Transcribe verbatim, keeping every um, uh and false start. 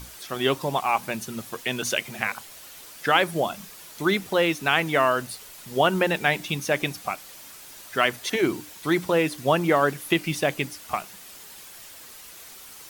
from the Oklahoma offense in the in the second half. Drive one, three plays, nine yards, one minute, nineteen seconds, punt. Drive two, three plays, one yard, fifty seconds, punt.